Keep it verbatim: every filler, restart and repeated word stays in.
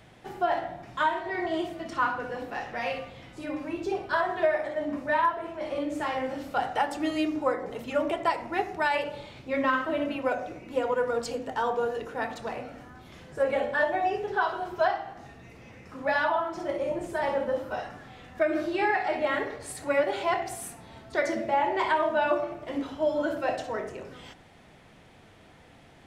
Foot underneath the top of the foot, right? So you're reaching under and then grabbing the inside of the foot. That's really important. If you don't get that grip right, you're not going to be, be able to rotate the elbow the correct way. So again, underneath the top of the foot, grab onto the inside of the foot. From here, again, square the hips, start to bend the elbow and pull the foot towards you.